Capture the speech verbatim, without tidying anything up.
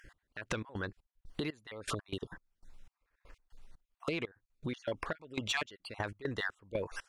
At the moment, it is there for neither. Later, we shall probably judge it to have been there for both.